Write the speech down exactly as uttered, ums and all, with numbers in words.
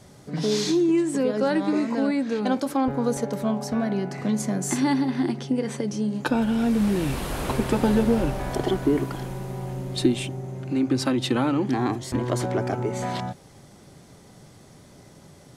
Isso, claro que me cuido. Eu não tô falando com você, tô falando com seu marido. Com licença. Que engraçadinha. Caralho, moleque. Como tu vai fazer agora? Tá tranquilo, cara. Vocês nem pensaram em tirar, não? Não, isso nem passou pela cabeça.